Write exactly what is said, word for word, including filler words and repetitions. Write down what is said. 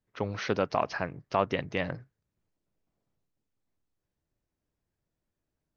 中式的早餐早点店。